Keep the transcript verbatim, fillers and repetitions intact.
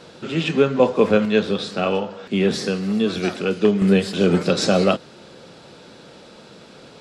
Gdzieś głęboko we mnie zostało i jestem niezwykle dumny, żeby ta sala